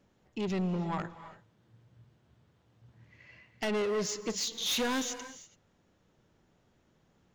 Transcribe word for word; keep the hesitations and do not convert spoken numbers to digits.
even more. And it was, it's just